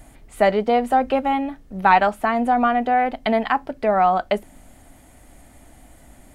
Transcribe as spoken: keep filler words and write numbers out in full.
Sedatives are given, vital signs are monitored, and an epidural is